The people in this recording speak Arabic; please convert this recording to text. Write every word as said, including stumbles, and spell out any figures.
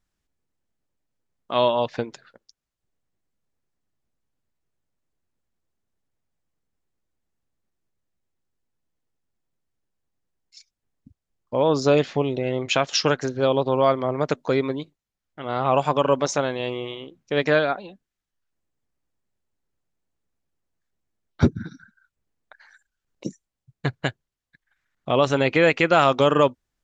اه اه فهمتك. خلاص زي الفل، يعني مش عارف اشكرك ازاي والله طلع على المعلومات القيمة دي. انا هروح اجرب مثلا يعني كده كده يعني. خلاص انا كده كده هجرب.